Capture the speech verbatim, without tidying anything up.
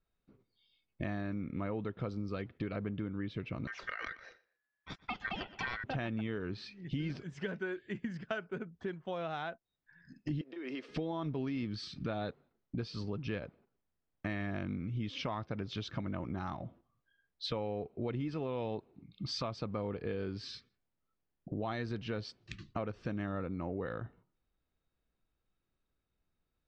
And my older cousin's like, dude, I've been doing research on this for ten years. He's he's got the he's got the tinfoil hat. He dude, he full on believes that this is legit, and he's shocked that it's just coming out now. So what he's a little sus about is, why is it just out of thin air, out of nowhere?